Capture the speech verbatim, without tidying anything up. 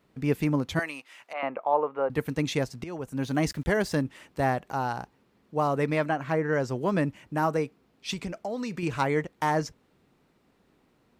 be a female attorney and all of the different things she has to deal with. And there's a nice comparison that uh, while they may have not hired her as a woman, now they she can only be hired as